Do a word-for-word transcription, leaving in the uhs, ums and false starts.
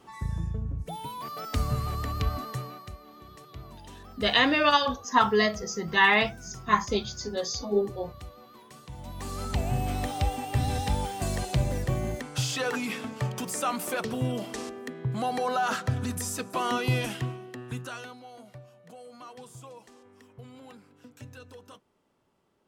The Emerald Tablet is a direct passage to the soul of Chérie, tout ça me fait pour maman là, li dit c'est pas rien. Li ta